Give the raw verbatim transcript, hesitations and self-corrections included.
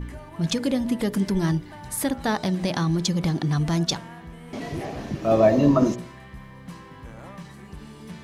Mojogedang tiga Gentungan, serta M T A Mojogedang enam Bancak. Bahwa ini men